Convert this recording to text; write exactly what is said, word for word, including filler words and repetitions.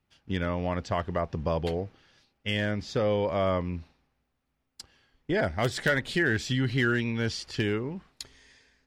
you know, want to talk about the bubble. And so, um, yeah, I was kind of curious. Are you hearing this too?